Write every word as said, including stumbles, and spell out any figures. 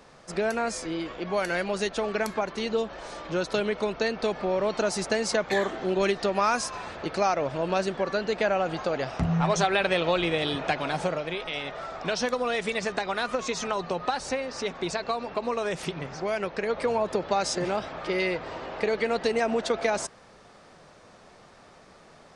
Ganas y, y bueno, hemos hecho un gran partido. Yo estoy muy contento por otra asistencia, por un golito más y claro, lo más importante que era la victoria. Vamos a hablar del gol y del taconazo, Rodri. Eh, no sé cómo lo defines el taconazo, si es un autopase, si es pisar, ¿cómo, cómo lo defines? Bueno, creo que un autopase, ¿no? Que creo que no tenía mucho que hacer.